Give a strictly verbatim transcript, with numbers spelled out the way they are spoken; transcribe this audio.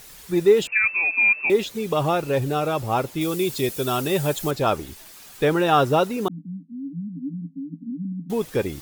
વિદેશ દેશની બહાર રહેનારા ભારતીયોની ચેતનાને હચમચાવી. તેમણે આઝાદી મજબૂત કરી.